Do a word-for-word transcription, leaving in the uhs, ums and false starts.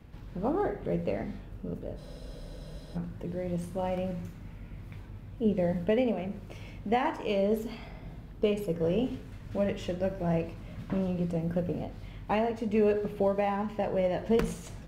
of a heart right there, a little bit. Not the greatest lighting either, but anyway, that is basically what it should look like when you get done clipping it. I like to do it before bath, that way that place